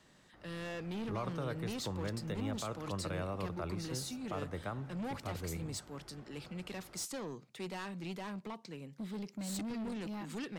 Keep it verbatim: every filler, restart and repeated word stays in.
L'horta d'aquest convent tenia part conreada d'hortalisses, part de camp i part de vin. Ligt nu een keer even stil. Twee dagen, drie dagen plat liggen. Hoe voel ik mij nu? Super moeilijk. Ja. Hoe voel ik mij?